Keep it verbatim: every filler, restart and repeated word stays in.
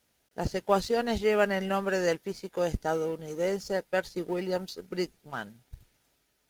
Las ecuaciones llevan el nombre del físico estadounidense Percy Williams Bridgman.